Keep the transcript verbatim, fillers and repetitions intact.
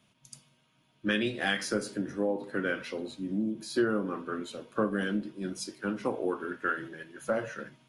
Many access-controlled credentials' unique serial numbers are programmed in sequential order during manufacturing.